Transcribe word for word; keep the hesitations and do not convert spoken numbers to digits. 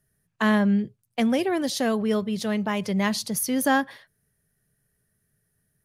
Um, and later in the show, we'll be joined by Dinesh D'Souza,